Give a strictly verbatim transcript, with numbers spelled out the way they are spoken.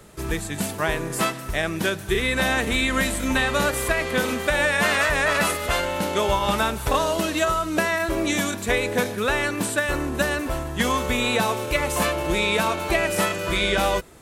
This is France, and the dinner here is never second best. Go on, unfold your menu, take a glance, and then you'll be our guest. We are guests, we are